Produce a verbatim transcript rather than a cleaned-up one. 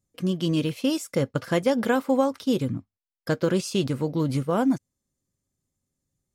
княгиня Рифейская, подходя к графу Валкирину, который, сидя в углу дивана,